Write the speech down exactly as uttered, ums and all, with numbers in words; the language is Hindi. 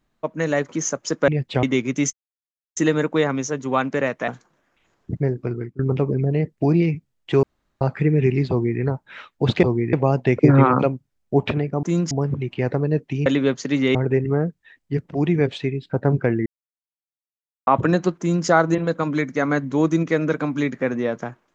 अपने लाइफ की सबसे ये अच्छा। पहले देखी थी, इसलिए मेरे को ये हमेशा जुबान पे रहता है। बिल्कुल बिल्कुल, मतलब मैंने पूरी जो आखिरी में रिलीज हो गई थी ना, उसके हो गई थी बाद देखी थी, हाँ, मतलब उठने का तीन मन नहीं किया था। मैंने तीन पहली वेब सीरीज यही। चार दिन में ये पूरी वेब सीरीज खत्म कर ली। आपने तो तीन चार दिन में कंप्लीट किया, मैं दो दिन के अंदर कंप्लीट कर दिया था।